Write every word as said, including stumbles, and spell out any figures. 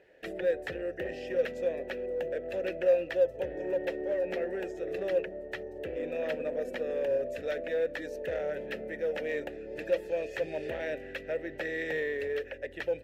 Better be shelter. I put it down, go buckle up upon my wrist alone. You know, I will never stop till I get this cash, bigger wins, bigger funds on my mind every day. I keep on